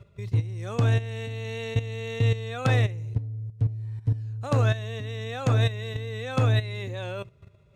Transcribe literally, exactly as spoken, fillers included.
Away, away, away, away, away.